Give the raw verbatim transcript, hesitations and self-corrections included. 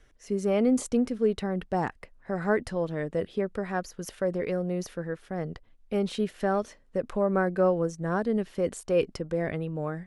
Suzanne instinctively turned back. Her heart told her that here perhaps was further ill news for her friend, and she felt that poor Margot was not in a fit state to bear any more.